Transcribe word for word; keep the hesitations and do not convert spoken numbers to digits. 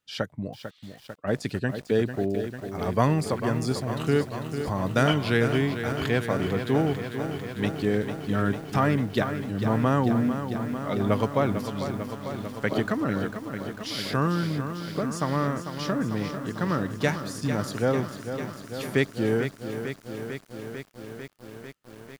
chaque mois. Chaque mois. Chaque... Right? C'est quelqu'un qui paye pour, à l'avance, organiser son truc, pendant le gérer, après faire des retours, mais qu'il y a un time gap, il y a un moment où elle n'aura pas à l'utiliser. Fait qu'il y a comme un churn, pas nécessairement churn, mais il y a comme un gap si naturel qui fait que